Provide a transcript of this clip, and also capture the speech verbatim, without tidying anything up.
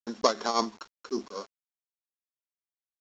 by Tom Cooper.